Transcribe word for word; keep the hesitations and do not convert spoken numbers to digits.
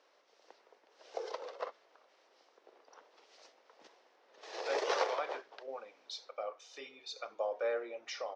They provided warnings about thieves and barbarian tribes.